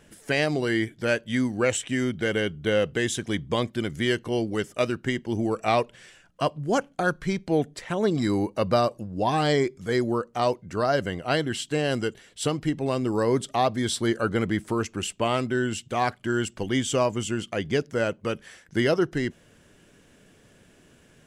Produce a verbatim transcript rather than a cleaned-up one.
family that you rescued that had uh, basically bunked in a vehicle with other people who were out. Uh, what are people telling you about why they were out driving? I understand that some people on the roads obviously are going to be first responders, doctors, police officers. I get that. But the other people...